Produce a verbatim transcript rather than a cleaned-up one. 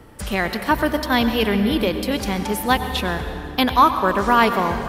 care to cover the time Hayter needed to attend his lecture. An awkward arrival.